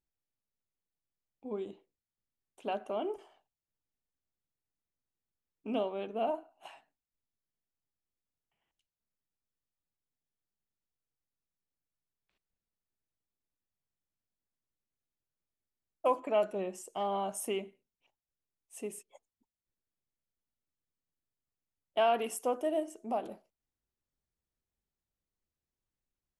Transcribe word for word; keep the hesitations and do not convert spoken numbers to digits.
Uy, ¿Platón? No, ¿verdad? Sócrates. Ah, sí, sí, sí. Aristóteles, vale.